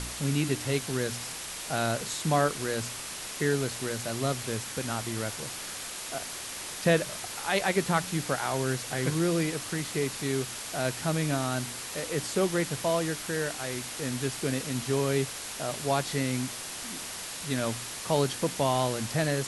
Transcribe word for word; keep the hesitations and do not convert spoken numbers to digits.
We need to take risks, uh, smart risks, fearless risks. I love this, but not be reckless. Uh, Ted, I, I could talk to you for hours. I really appreciate you uh, coming on. It's so great to follow your career. I am just going to enjoy uh, watching, you know, college football and tennis